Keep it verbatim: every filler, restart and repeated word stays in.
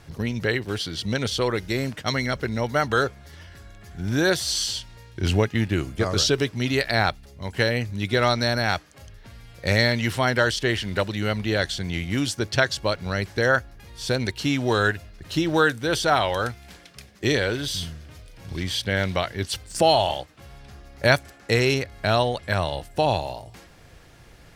Green Bay versus Minnesota game coming up in November. This is what you do. Get All the right. Civic Media app, okay? You get on that app, and you find our station, W M D X, and you use the text button right there. Send the keyword. The keyword this hour is, please stand by, it's fall. F A L L, fall.